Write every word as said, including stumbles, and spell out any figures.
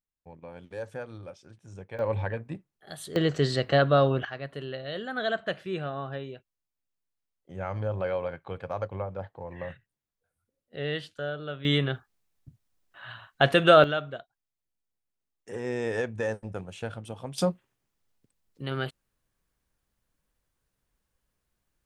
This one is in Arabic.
والله اللي هي فيها اسئله الذكاء والحاجات دي. اسئله الذكاء بقى والحاجات اللي, اللي انا غلبتك فيها اه هي. يا عم يلا جوله، كانت كانت قاعده كلها ضحك والله. ايش يلا بينا. هتبدا ولا ابدا؟ إيه ابدا انت، المشاية خمسة وخمسة. نمشي.